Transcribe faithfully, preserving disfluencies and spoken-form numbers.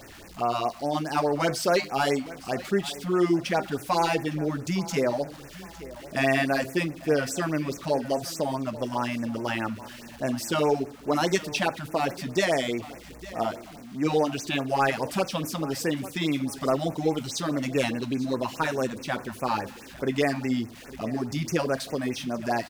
uh, on our website. I, I preached through chapter five in more detail, and I think the sermon was called Love Song of the Lion and the Lamb. And so when I get to chapter five today, uh, you'll understand why. I'll touch on some of the same themes, but I won't go over the sermon again. It'll be more of a highlight of chapter five. But again, the uh, more detailed explanation of that